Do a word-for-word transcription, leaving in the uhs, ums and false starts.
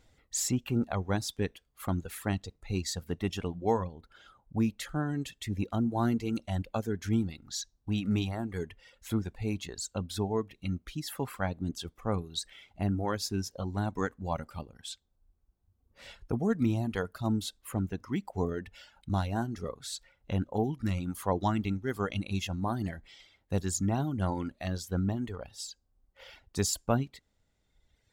Seeking a respite from the frantic pace of the digital world, we turned to the unwinding and other dreamings. We meandered through the pages, absorbed in peaceful fragments of prose and Morris's elaborate watercolors. The word meander comes from the Greek word maiandros, an old name for a winding river in Asia Minor that is now known as the Menderes. Despite